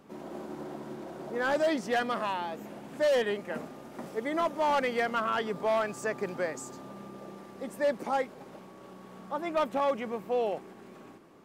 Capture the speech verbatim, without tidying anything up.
You know, these Yamahas, fair income. If you're not buying a Yamaha, you're buying second best. It's their patent. I think I've told you before,